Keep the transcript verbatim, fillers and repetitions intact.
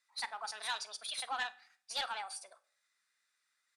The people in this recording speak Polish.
szepnął głosem drżącym i spuściwszy głowę, znieruchomiał od wstydu.